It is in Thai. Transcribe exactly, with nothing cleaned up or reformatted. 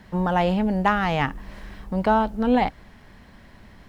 ทำอะไรให้มันได้อ่ะมันก็นั่นแหละ